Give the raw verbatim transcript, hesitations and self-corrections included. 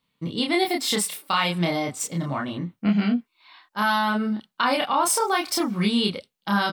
even if it's just five minutes in the morning. Mm-hmm. Um, I'd also like to read uh,